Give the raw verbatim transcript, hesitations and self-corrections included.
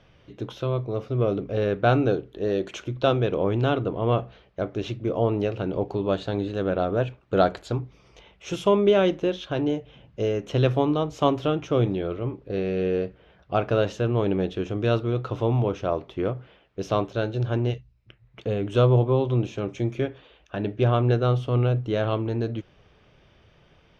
Kusura bakma lafını böldüm. Ee, ben de e, küçüklükten beri oynardım ama yaklaşık bir on yıl hani okul başlangıcıyla beraber bıraktım. Şu son bir aydır hani e, telefondan satranç oynuyorum. E, arkadaşlarımla oynamaya çalışıyorum. Biraz böyle kafamı boşaltıyor. Ve satrancın hani e, güzel bir hobi olduğunu düşünüyorum. Çünkü hani bir hamleden sonra diğer hamlene